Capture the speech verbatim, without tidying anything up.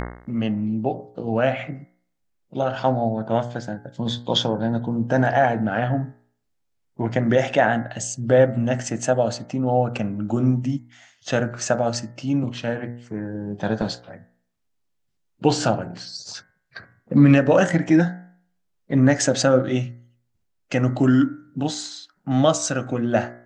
من بق واحد الله يرحمه، هو توفى سنة ألفين وستاشر، ولأن أنا كنت أنا قاعد معاهم، وكان بيحكي عن أسباب نكسة سبعة وستين، وهو كان جندي شارك في سبعة وستين وشارك في تلاتة وسبعين. بص يا ريس، من أبو آخر كده، النكسة بسبب إيه؟ كانوا كل بص مصر كلها